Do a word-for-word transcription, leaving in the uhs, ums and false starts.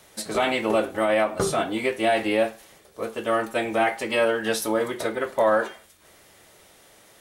because I need to let it dry out in the sun. You get the idea. Put the darn thing back together just the way we took it apart.